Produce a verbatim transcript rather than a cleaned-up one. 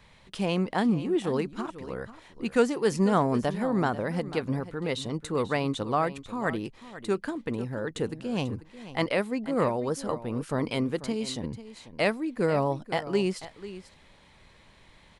became unusually popular because it was known that her mother had given her permission to arrange a large party to accompany her to the game, and every girl was hoping for an invitation. Every girl, at least,